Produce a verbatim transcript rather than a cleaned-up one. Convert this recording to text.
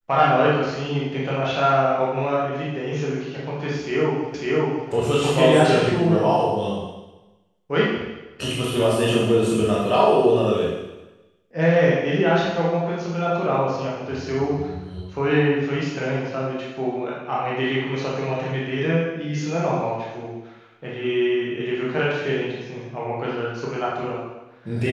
paranoico, assim, tentando achar alguma evidência do que que aconteceu, aconteceu, Como se fosse porque ele acha que o... normal ou não? Oi? Que tipo assim, um acidente é uma coisa sobrenatural ou nada a ver? É, ele acha que é alguma coisa sobrenatural, assim, aconteceu, Hum, foi, foi estranho, sabe? Tipo, a mãe dele começou a ter uma tremedeira e isso não é normal, tipo, ele, ele viu que era diferente, assim, alguma coisa sobrenatural.